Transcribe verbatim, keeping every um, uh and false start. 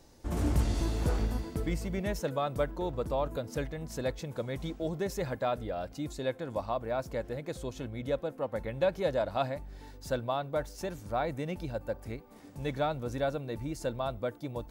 PCB ने Salman but को बतौर कंसल्टेंट सिलेक्शन कमेटी ओहदे से हटा दिया। चीफ सिलेक्टर वहाब रियाज कहते हैं कि सोशल मीडिया पर प्रोपेगेंडा किया जा रहा है। सलमान बट सिर्फ राय देने की हद तक थे। निगरान वजीर आजम ने भी सलमान बट की